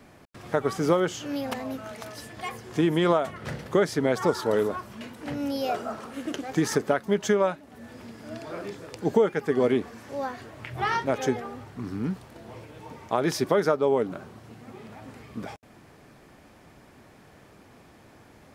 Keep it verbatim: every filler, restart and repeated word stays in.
Kako se ti zoveš? Mila Nikolić. Ti, Mila, koje si mjesto osvojila? Nijedno. Ti se takmičila? U kojoj kategoriji? U A. Znači, uh-huh. Ali si ipak zadovoljna? Da.